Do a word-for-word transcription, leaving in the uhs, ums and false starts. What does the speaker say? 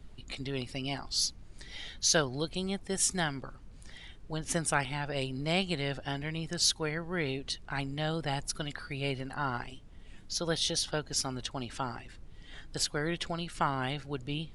you can do anything else. So looking at this number, when since I have a negative underneath a square root, I know that's going to create an I. So let's just focus on the twenty-five. The square root of twenty-five would be